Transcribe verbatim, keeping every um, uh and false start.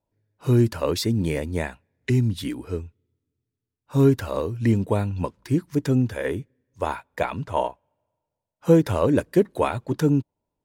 hơi thở sẽ nhẹ nhàng, êm dịu hơn. Hơi thở liên quan mật thiết với thân thể và cảm thọ. Hơi thở là kết quả của thân